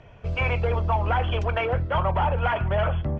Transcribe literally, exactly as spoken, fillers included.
Did it, they was gonna like it when they heard. Don't nobody like Menace.